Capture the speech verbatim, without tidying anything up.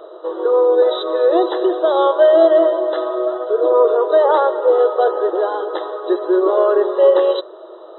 तू इश्क इश्क सा मेरे रूह में आके बस जा जिस और तेरी